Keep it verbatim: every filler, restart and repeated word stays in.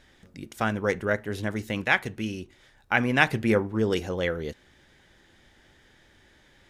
you'd find the right directors and everything. That could be, I mean, that could be a really hilarious